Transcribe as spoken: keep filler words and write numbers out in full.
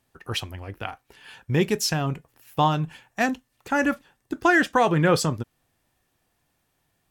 or something like that. Make it sound fun and kind of, the players probably know something